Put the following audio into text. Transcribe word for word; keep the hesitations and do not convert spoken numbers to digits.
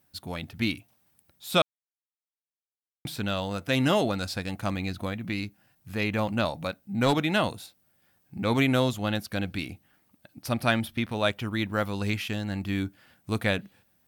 is going to be. So, to know that they know when the second coming is going to be, they don't know. But nobody knows. Nobody knows when it's going to be. Sometimes people like to read Revelation and do look at